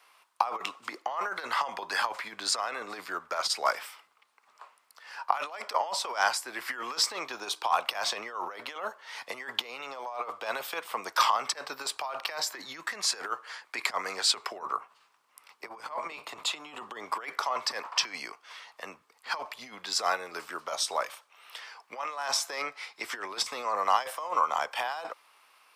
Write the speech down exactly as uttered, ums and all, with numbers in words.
I would be honored and humbled to help you design and live your best life. I'd like to also ask that if you're listening to this podcast and you're a regular and you're gaining a lot of benefit from the content of this podcast, that you consider becoming a supporter. It will help me continue to bring great content to you and help you design and live your best life. One last thing, if you're listening on an iPhone or an iPad